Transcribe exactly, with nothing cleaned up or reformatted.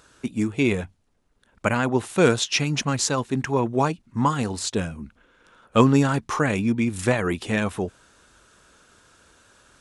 you here. But I will first change myself into a white milestone. Only I pray you be very careful.